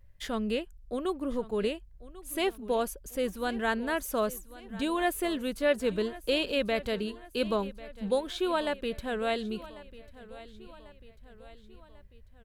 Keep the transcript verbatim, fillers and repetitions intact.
সঙ্গে অনুগ্রহ করে শেফবস শেজওয়ান রান্নার sauce, Duracell rechargeable AA battery এবং বংশীওয়ালা পেঠা রয়্যাল মিক্স।